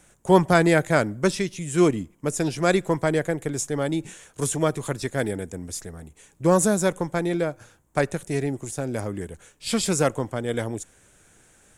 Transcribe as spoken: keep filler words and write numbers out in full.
کۆمپانیاکان بەشێکی زۆری مەسەن ژماری کۆمپانیاکان کە لە سلێمانی ڕسومات و خەرجەکانیان ئەدەن بە سلێمانی دوانزە هەزار کۆمپانیا لە پایتەختی هەرێمی کوردستان لە هەولێرە شەش هەزار کۆمپانیا لە هەموو